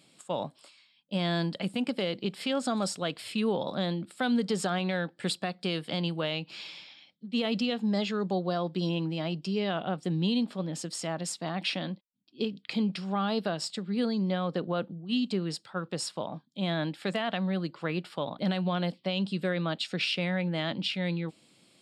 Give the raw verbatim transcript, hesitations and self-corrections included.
full. And I think of it, it feels almost like fuel. And from the designer perspective anyway, the idea of measurable well-being, the idea of the meaningfulness of satisfaction, it can drive us to really know that what we do is purposeful. And for that, I'm really grateful. And I want to thank you very much for sharing that and sharing your